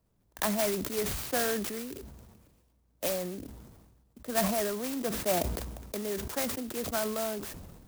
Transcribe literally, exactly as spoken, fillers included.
I had to get surgery, and because I had a ring effect, and it was pressing against my lungs